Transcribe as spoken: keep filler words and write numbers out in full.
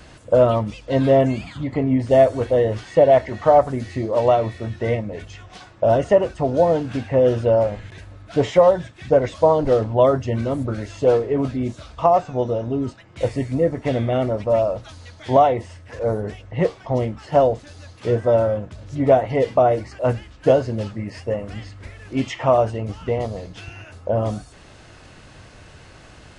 Um, and then you can use that with a set actor property to allow for damage. Uh, I set it to one because uh, the shards that are spawned are large in numbers, so it would be possible to lose a significant amount of uh, life or hit points, health, if uh, you got hit by a dozen of these things, each causing damage. Um,